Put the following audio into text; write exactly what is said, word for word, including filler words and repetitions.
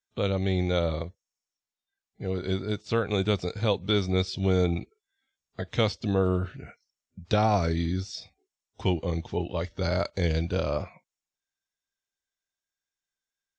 but I mean, uh, you know, it, it certainly doesn't help business when a customer dies, quote unquote, like that. And, uh,